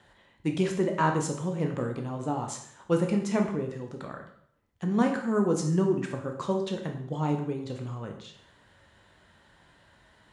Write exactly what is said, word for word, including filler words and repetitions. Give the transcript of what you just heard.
The gifted Abbess of Hohenberg in Alsace was a contemporary of Hildegard, and like her was noted for her culture and wide range of knowledge.